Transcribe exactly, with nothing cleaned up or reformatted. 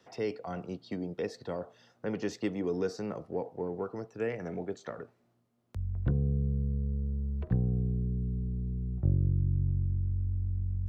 take on EQing bass guitar. Let me just give you a listen of what we're working with today, and then we'll get started.